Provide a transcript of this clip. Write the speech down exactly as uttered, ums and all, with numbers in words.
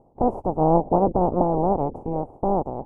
First of all, what about my letter to your father?